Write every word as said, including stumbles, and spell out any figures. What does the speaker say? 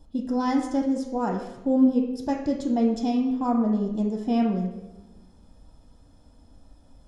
He glanced at his wife, whom he expected to maintain harmony in the family.